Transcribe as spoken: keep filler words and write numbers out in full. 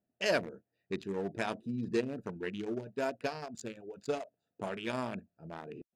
ever. It's your old pal Keys Dan from radio what dot com saying what's up. Party on. I'm out of here.